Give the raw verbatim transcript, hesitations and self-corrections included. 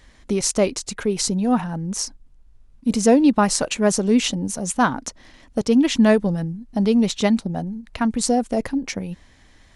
the estate decrease in your hands. It is only by such resolutions as that that English noblemen and English gentlemen can preserve their country.